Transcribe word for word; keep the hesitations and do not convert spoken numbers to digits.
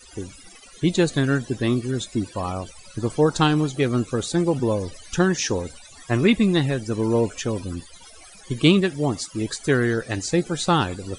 He just entered the dangerous defile, and before time was given for a single blow, turned short, and leaping the heads of a row of children, he gained at once the exterior and safer side of the